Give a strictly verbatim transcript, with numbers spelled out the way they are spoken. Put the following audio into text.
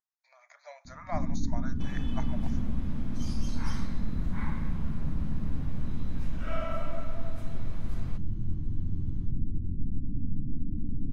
جبنه موتزاريلا على نص معلقه ايه لحمه مفرومه.